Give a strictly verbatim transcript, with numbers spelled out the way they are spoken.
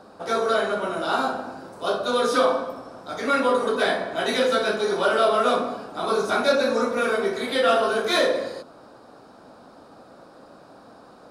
அக்கா கூட என்ன பண்ணனா பத்து வருஷம் அக்ரிமெண்ட் போட்டு கொடுத்தேன். நடிகர் சங்கத்துக்கு வருட வருடம் நமது சங்கத்தின் உறுப்பினர்கள் கிரிக்கெட் ஆடுவதற்கு